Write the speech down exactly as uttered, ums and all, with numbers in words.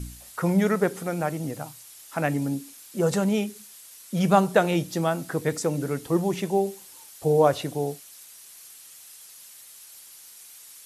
긍휼을 베푸는 날입니다. 하나님은 여전히 이방 땅에 있지만 그 백성들을 돌보시고 보호하시고